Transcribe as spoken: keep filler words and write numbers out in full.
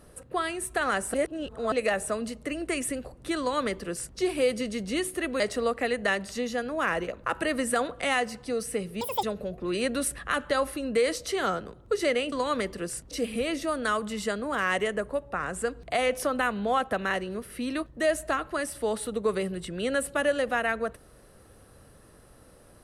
com a instalação de uma ligação de trinta e cinco quilômetros de rede de distribuição em localidades de Januária. A previsão é a de que os serviços sejam concluídos até o fim deste ano. O gerente de quilômetros regional de Januária da Copasa, Edson da Mota Marinho Filho, destaca o esforço do governo de Minas para levar água